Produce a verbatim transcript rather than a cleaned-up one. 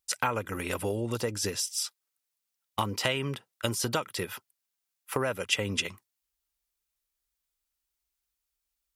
its allegory of all that exists, untamed and seductive, forever changing.